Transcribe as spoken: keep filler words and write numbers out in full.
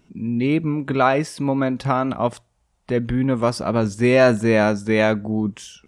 Nebengleis momentan auf der Bühne, was aber sehr, sehr, sehr gut